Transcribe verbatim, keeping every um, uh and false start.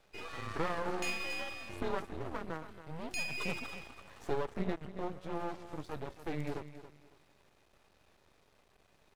Draw, sewartinya mana? Ini sewartinya di pojok, terus ada pair.